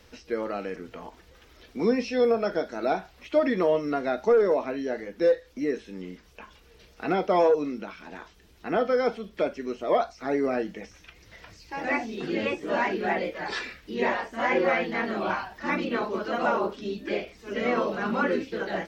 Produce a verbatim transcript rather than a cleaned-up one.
しておられると、群衆の中から一人の女が声を張り上げてイエスに言った。あなたを産んだ腹、あなたが吸った乳房は幸いです。しかしイエスは言われた。いや、幸いなのは神の言葉を聞いてそれを守る人た